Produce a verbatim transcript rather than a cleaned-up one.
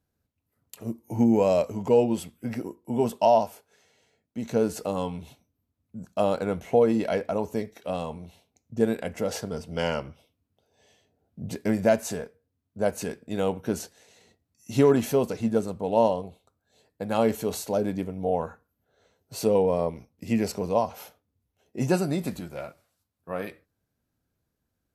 who who, uh, who goes who goes off because um, uh, an employee I, I don't think um, didn't address him as ma'am. I mean that's it, that's it. You know, because he already feels that he doesn't belong, and now he feels slighted even more. So um, he just goes off. He doesn't need to do that, right?